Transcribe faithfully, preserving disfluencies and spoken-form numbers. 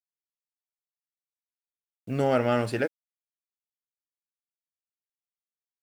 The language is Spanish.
No, hermano, sí le